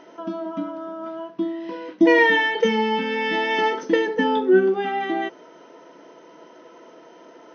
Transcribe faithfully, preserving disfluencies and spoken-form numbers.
and it's been the ruin.